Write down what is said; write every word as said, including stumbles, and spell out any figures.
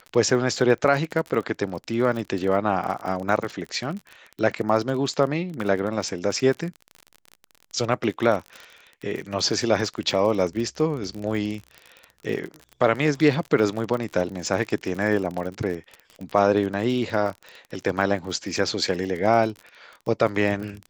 Puede ser una historia trágica, pero que te motivan y te llevan a, a una reflexión. La que más me gusta a mí, Milagro en la celda siete, es una película, eh, no sé si la has escuchado o la has visto, es muy, eh, para mí es vieja, pero es muy bonita el mensaje que tiene del amor entre un padre y una hija, el tema de la injusticia social y legal, o también